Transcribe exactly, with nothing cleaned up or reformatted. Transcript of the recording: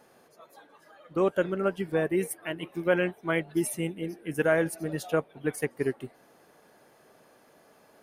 Though terminology varies, an equivalent might be seen in Israel's Ministry of Public Security.